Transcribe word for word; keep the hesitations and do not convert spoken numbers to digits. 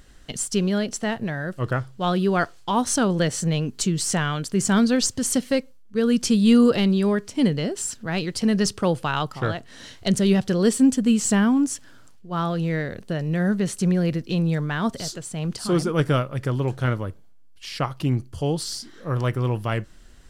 It stimulates that nerve. Okay. While you are also listening to sounds. These sounds are specific really to you and your tinnitus, right? Your tinnitus profile, call sure. it. And so you have to listen to these sounds while your the nerve is stimulated in your mouth at the same time. So is it like a like a little kind of like shocking pulse or like a little vibe?